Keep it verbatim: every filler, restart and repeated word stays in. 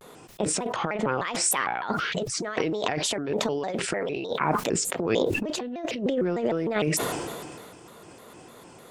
It's like part of my lifestyle. It's not any extra mental load for me at this point, which I know can be really, really nice.